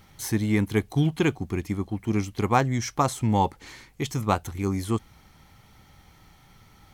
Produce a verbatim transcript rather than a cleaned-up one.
seria entre a Cultra, a Cooperativa Culturas do Trabalho, e o Espaço M O B. Este debate realizou